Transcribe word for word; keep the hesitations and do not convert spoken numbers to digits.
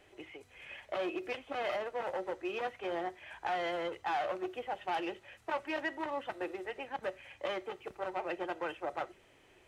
Ε, υπήρχε έργο οδοποιίας και ε, ε, οδικής ασφάλειας, τα οποία δεν μπορούσαμε εμείς, δεν είχαμε ε, τέτοιο πρόγραμμα για να μπορέσουμε να πάμε.